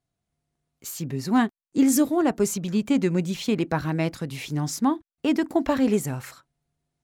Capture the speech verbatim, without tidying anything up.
Si besoin, ils auront la possibilité de modifier les paramètres du financement et de comparer les offres.